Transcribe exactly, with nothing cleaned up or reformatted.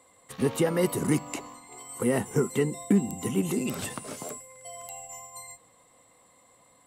Nødt jeg med et rykk, for jeg hørte en underlig lyd.